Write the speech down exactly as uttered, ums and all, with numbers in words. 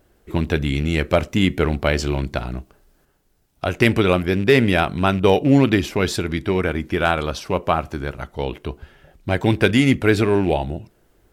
i contadini e partì per un paese lontano. Al tempo della vendemmia mandò uno dei suoi servitori a ritirare la sua parte del raccolto, ma i contadini presero l'uomo,